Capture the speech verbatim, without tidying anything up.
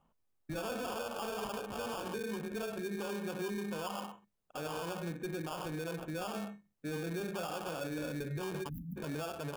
يا راجل على الحاجات اللي انا عندنا مشكله في اللي انت قلت في يوم الصراحه انا حاولت نتفق معاك ان انا انسيان بالنسبه للدوله اللي لا كانت